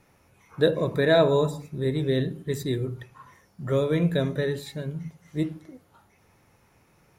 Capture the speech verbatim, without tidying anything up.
The opera was very well received, drawing comparisons with